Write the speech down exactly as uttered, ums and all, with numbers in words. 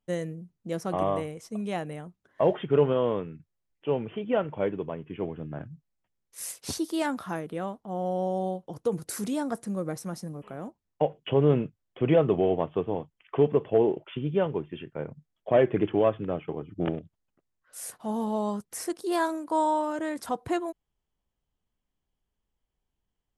아, 녀석인데 신기하네요. 아, 혹시 그러면 좀 희귀한 과일도 많이 드셔보셨나요? 희귀한 과일이요? 어, 어떤 뭐 두리안 같은 걸 말씀하시는 걸까요? 어, 저는 두리안도 먹어봤어서 그것보다 더 혹시 희귀한 거 있으실까요? 과일 되게 좋아하신다 하셔가지고. 어, 특이한 거를 접해본